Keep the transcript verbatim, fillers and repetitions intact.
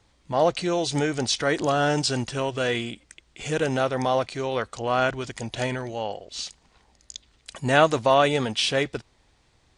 Molecules move in straight lines until they hit another molecule or collide with the container walls. Now the volume and shape of